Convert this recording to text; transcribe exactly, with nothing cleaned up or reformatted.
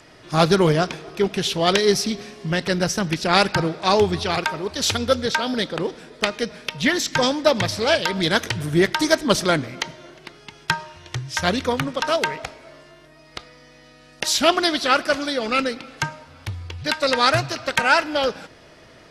हाजिर होया, क्योंकि सवाल ये सी मैं कहता सा विचार करो, आओ विचार करो तो संगत के सामने करो, ताकि जिस कौम का मसला है, मेरा व्यक्तिगत मसला नहीं, सारी कौम नूं पता होवे, सामने विचार करने आना नहीं, ते तलवारां ते तकरार नाल